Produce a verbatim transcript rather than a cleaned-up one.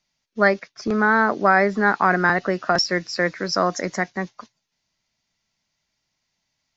Like Tmia, why is not automatically clustered search results a technical